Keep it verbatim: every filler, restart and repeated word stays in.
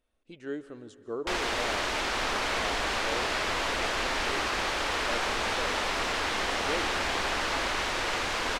He drew from his girdle a bag.